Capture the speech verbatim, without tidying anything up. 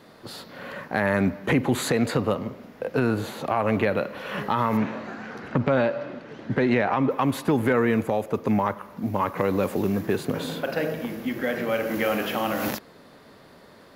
and people center them is, I don't get it. Um, but, but yeah, I'm, I'm still very involved at the mic micro level in the business. I take it you, you graduated from going to China and